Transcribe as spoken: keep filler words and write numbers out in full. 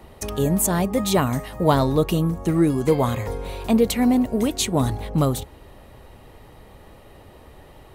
inside the jar while looking through the water and determine which one most